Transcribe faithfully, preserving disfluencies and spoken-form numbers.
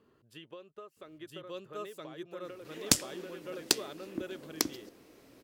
ଜୀବନ୍ତ ସଙ୍ଗୀତର ଧ୍ୱନି ବାୟୁମଣ୍ଡଳକୁ ଆନନ୍ଦରେ ଭରିଦିଏ।